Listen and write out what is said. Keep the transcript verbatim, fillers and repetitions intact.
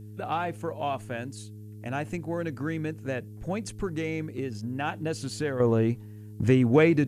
the eye for offense, and I think we're in agreement that points per game is not necessarily the way to